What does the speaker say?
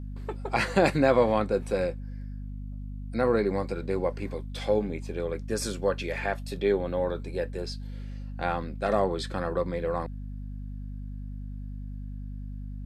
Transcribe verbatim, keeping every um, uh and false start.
I never wanted to, I never really wanted to do what people told me to do. Like, this is what you have to do in order to get this. Um, that always kind of rubbed me the wrong